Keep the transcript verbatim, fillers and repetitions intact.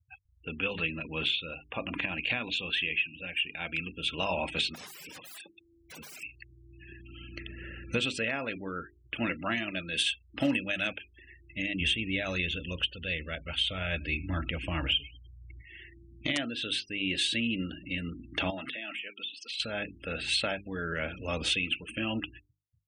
the building that was uh, Putnam County Cattle Association was actually I B Lucas Law Office. This is the alley where Tony Brown and this pony went up, and you see the alley as it looks today, right beside the Markdale Pharmacy. And this is the scene in Tolland Township. This is the site, the site where uh, a lot of the scenes were filmed.